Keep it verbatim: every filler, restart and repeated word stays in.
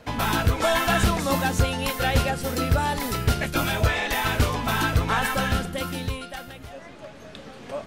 Pongas un mocasín y traiga a su rival. Esto me huele a rumba, rumba. Hasta unos tequilitas me...